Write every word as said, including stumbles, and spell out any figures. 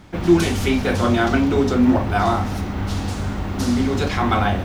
ดู Netflix แต่ตอนนี้มันดูจนหมดแล้วอ่ะมันไม่รู้จะทำอะไร